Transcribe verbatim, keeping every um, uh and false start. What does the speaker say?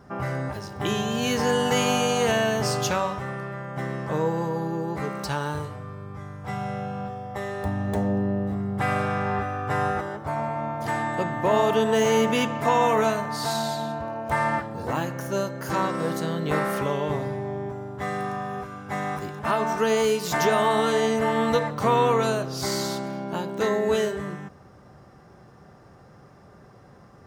as easily as chalk over time. The border may be porous like the carpet on your floor. The outrage join the chorus like the wind.